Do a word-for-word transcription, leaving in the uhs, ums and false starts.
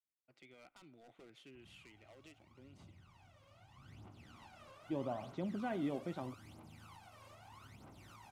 这个按摩或者是水疗这种东西？有的，柬埔寨也有非常